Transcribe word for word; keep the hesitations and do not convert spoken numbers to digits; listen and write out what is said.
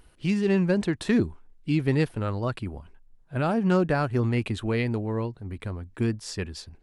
He's an inventor too, even if an unlucky one, and I've no doubt he'll make his way in the world and become a good citizen.